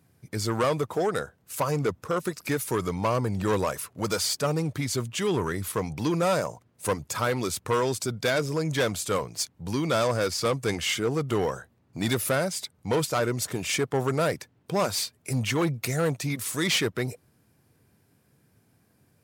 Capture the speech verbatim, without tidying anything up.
is around the corner. Find the perfect gift for the mom in your life with a stunning piece of jewelry from Blue Nile. From timeless pearls to dazzling gemstones, Blue Nile has something she'll adore. Need it fast? Most items can ship overnight. Plus, enjoy guaranteed free shipping